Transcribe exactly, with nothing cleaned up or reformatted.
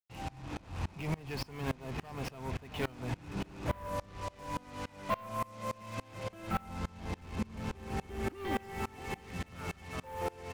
Give me just a minute, I promise I will take care of it.